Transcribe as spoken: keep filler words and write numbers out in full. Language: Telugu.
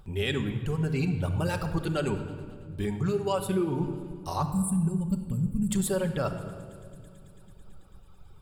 నేను వింటున్నది నమ్మలేకపోతున్నాను. బెంగళూరు వాసులు ఆకాశంలో ఒక తలుపుని చూశారంట.